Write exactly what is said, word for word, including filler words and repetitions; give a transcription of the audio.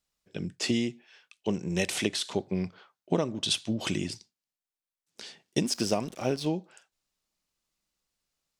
einem Tee und Netflix gucken oder ein gutes Buch lesen. Insgesamt also